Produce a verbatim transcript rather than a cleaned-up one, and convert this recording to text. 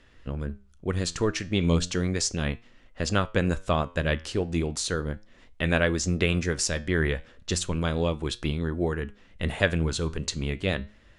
Gentlemen, what has tortured me most during this night has not been the thought that I'd killed the old servant, and that I was in danger of Siberia just when my love was being rewarded, and heaven was open to me again.